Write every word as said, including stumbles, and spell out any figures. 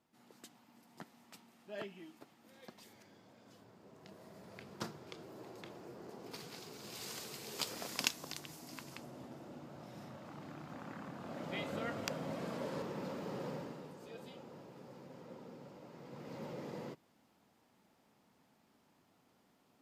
Thank you. Okay, sir. Seriously?